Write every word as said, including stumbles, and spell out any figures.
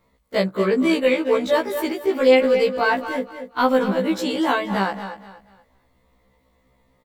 தன் குழந்தைகள் ஒன்றாக சிரித்து விளையாடுவதை பார்த்து அவர் மகிழ்ச்சியில் ஆழ்ந்தார்.